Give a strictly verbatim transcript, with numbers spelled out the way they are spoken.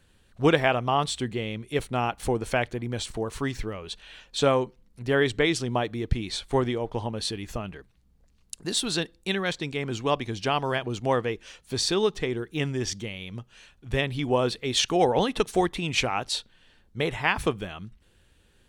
would have had a monster game if not for the fact that he missed four free throws. So Darius Bazley might be a piece for the Oklahoma City Thunder. This was an interesting game as well because Ja Morant was more of a facilitator in this game than he was a scorer. Only took fourteen shots, made half of them.